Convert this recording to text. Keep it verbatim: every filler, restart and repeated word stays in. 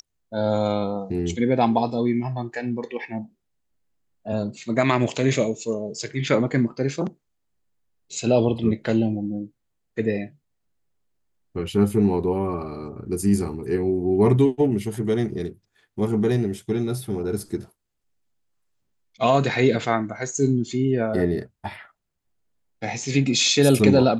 آه مش امم. بنبعد عن بعض قوي مهما كان برضو احنا آه في جامعة مختلفة او في ساكنين في اماكن مختلفة. بس لا برضو بنتكلم وبن- كده يعني. فشايف الموضوع آه، لذيذ عم إيه، وبرضه مش واخد بالي يعني، واخد بالي ان مش كل الناس في مدارس كده. اه دي حقيقة فعلا، بحس ان في يعني بحس في شلل اصل كده، لا